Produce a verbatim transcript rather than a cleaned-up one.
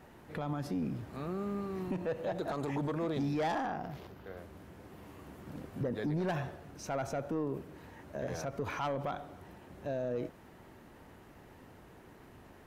reklamasi. Hmm, itu kantor gubernur ini? Iya. Okay. Dan jadi, inilah salah satu uh, ya. satu hal Pak uh,